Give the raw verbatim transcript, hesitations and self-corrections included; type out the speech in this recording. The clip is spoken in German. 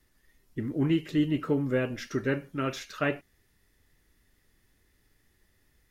Im Uniklinikum werden Studenten als Streik